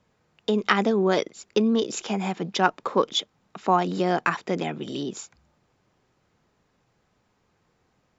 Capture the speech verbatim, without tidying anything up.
In other words, inmates can have a job coach for a year after their release.